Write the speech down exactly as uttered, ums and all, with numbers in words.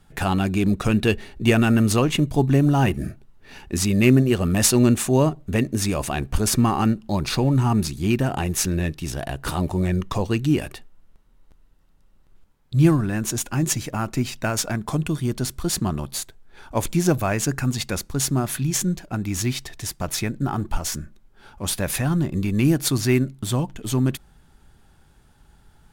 Amerikaner geben könnte, die an einem solchen Problem leiden. Sie nehmen ihre Messungen vor, wenden sie auf ein Prisma an und schon haben sie jede einzelne dieser Erkrankungen korrigiert. NeuroLens ist einzigartig, da es ein konturiertes Prisma nutzt. Auf diese Weise kann sich das Prisma fließend an die Sicht des Patienten anpassen. Aus der Ferne in die Nähe zu sehen, sorgt somit